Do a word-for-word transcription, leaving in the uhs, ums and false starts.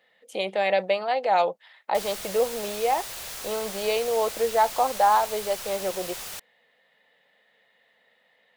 Sim, então era bem legal. A gente dormia em um dia e no outro já acordava e já tinha jogo de